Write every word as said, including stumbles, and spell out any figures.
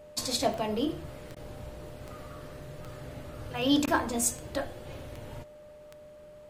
next step అండి, లైట్గా just